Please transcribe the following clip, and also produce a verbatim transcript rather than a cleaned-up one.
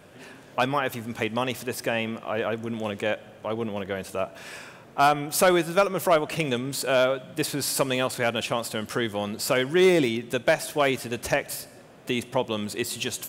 I might have even paid money for this game. I, I wouldn't want to get. I wouldn't want to go into that. Um, so with development for Rival Kingdoms, uh, this was something else we had a chance to improve on. So really, the best way to detect these problems is to just